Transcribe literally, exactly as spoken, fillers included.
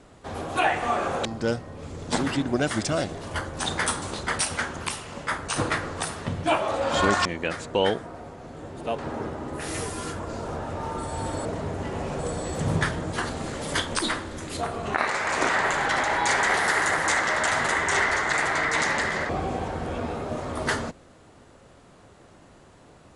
And uh, Zhu Jin won every time. Switching against ball. Stop.